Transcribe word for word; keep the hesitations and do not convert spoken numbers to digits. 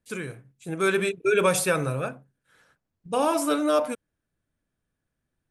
Duruyor. Şimdi böyle bir böyle başlayanlar var. Bazıları ne yapıyor?